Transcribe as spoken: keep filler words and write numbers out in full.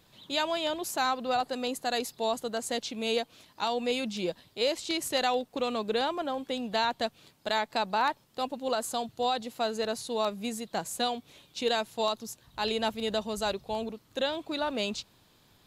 E amanhã, no sábado, ela também estará exposta das sete e meia ao meio-dia. Este será o cronograma, não tem data para acabar, então a população pode fazer a sua visitação, tirar fotos ali na Avenida Rosário Congro tranquilamente.